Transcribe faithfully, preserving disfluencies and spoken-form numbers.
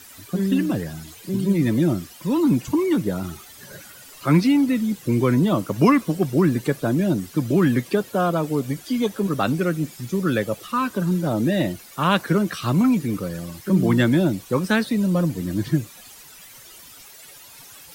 그건 음. 틀린 말이야. 무슨 얘기냐면 그거는 초능력이야. 당신들이 본 거는요, 그러니까 뭘 보고 뭘 느꼈다면 그 뭘 느꼈다라고 느끼게끔 만들어진 구조를 내가 파악을 한 다음에 아 그런 감흥이 든 거예요. 그럼 음. 뭐냐면 여기서 할 수 있는 말은 뭐냐면은